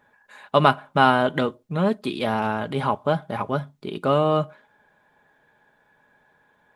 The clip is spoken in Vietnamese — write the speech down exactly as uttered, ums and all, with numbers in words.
Ơ mà mà đợt nó chị à, đi học á, đại học á, chị có